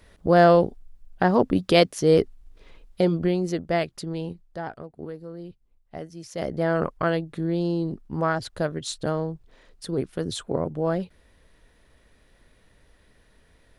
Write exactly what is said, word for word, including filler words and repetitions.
Well, I hope he gets it and brings it back to me, thought Uncle Wiggily, as he sat down on a green moss-covered stone to wait for the squirrel boy.